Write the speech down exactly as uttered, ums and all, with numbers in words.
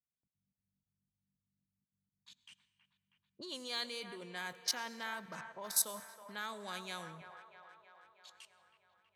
Ịnyịnya na-edo na-acha na agba ọsọ n'anwụ anyanwụ.